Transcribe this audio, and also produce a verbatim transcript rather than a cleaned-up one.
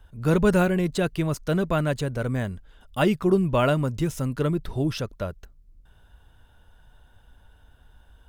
गर्भधारणेच्या किंवा स्तनपानाच्या दरम्यान आईकडून बाळामध्ये संक्रमित होऊ शकतात.